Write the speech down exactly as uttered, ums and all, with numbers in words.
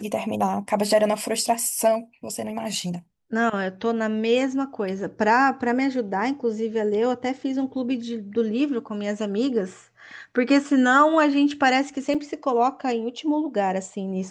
terminar. Acaba gerando uma frustração que você não imagina. Não, eu tô na mesma coisa. Para para me ajudar, inclusive, a ler, eu até fiz um clube de- do livro com minhas amigas, porque senão a gente parece que sempre se coloca em último lugar, assim, nisso.